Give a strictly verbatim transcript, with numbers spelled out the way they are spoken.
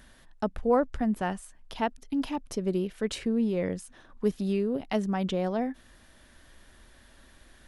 a poor princess kept in captivity for two years with you as my jailer?